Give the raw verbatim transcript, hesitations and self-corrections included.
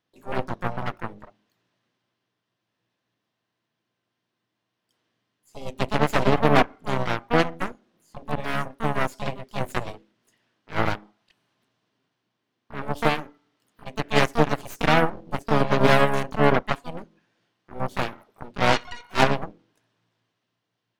이거를 다 담아놨던데 si te quieres salir de la, de la puerta simplemente das clic aquí en salir. Ahora vamos a ahorita que ya estoy registrado, ya estoy logueado dentro de la página, vamos a comprar algo.